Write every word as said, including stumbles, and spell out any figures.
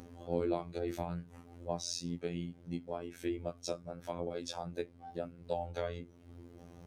海南雞飯或是被列為非物質文化遺產的人當雞。